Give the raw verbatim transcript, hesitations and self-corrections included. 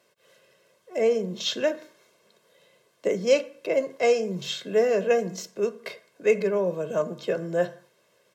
Ensle. Det gikk en ensle reinsbukk ved Gråvarandtjønnet.